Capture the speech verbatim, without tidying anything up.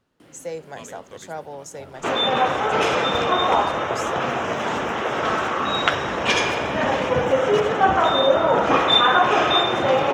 save myself the trouble, save myself the